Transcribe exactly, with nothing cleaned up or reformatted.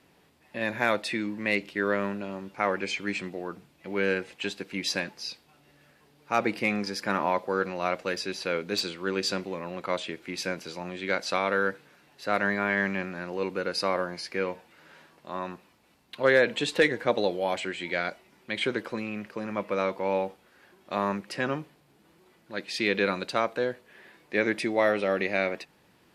and how to make your own um, power distribution board with just a few cents. Hobby Kings is kind of awkward in a lot of places, so this is really simple and it only costs you a few cents as long as you got solder, soldering iron, and, and a little bit of soldering skill. Um, oh yeah, just take a couple of washers you got. Make sure they're clean, clean them up with alcohol, um, tin them, like you see I did on the top there. The other two wires I already have it.